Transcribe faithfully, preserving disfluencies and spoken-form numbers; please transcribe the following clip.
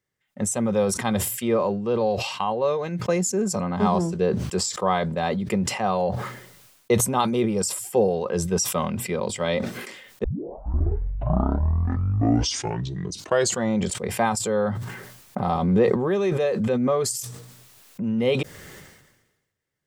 and some of those kind of feel a little hollow in places. I don't know how mm-hmm. else to de- describe that. You can tell it's not maybe as full as this phone feels, right? Most phones in this price range, it's way faster. Um, they, really, the the most negative